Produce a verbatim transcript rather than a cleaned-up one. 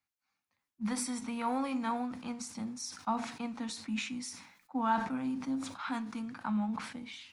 This is the only known instance of interspecies cooperative hunting among fish.